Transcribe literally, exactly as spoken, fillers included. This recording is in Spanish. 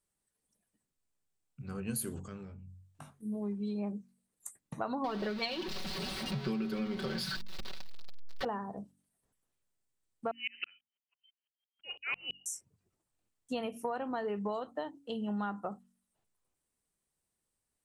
No, yo no estoy buscando. Muy bien. Vamos a otro, ¿ok? Todo lo tengo en mi cabeza. Claro. Tiene forma de bota en un mapa.